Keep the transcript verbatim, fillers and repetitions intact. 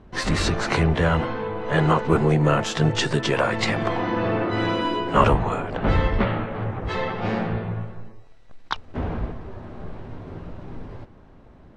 sixty-six came down, and not when we marched into the Jedi Temple. Not a word.